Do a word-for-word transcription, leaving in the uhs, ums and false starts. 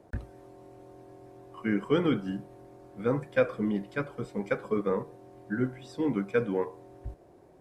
Rue Renaudy, vingt-quatre mille quatre cent quatre-vingts Le Buisson-de-Cadouin